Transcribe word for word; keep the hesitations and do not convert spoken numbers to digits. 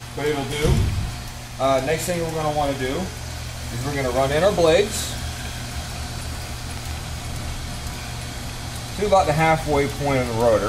But it'll do. Uh, next thing we're going to want to do is we're going to run in our blades to about the halfway point of the rotor.